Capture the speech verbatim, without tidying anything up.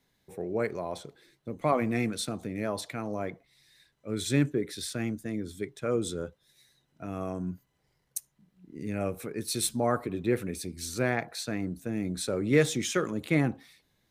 for weight loss. They'll probably name it something else, kind of like Ozempic's the same thing as Victoza. Um, you know, it's just marketed different. It's the exact same thing. So yes, you certainly can.